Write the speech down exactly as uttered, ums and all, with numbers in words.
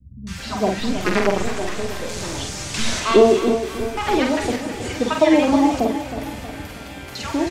Et, et, et, et, et, et, et, et, et, et, et, et,